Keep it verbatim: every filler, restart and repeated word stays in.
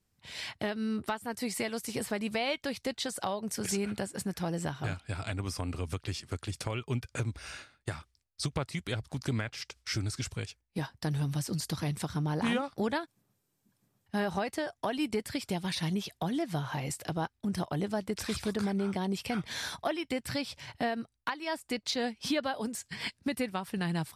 Ähm, was natürlich sehr lustig ist, weil die Welt durch Ditches Augen zu sehen, das ist eine tolle Sache. Ja, ja, eine besondere, wirklich, wirklich toll. Und ähm, ja, super Typ, ihr habt gut gematcht, schönes Gespräch. Ja, dann hören wir es uns doch einfach einmal an, ja. Oder? Äh, heute Olli Dittrich, der wahrscheinlich Oliver heißt, aber unter Oliver Dittrich würde man den gar nicht kennen. Olli Dittrich, ähm, alias Ditsche, hier bei uns mit den Waffeln einer Frau.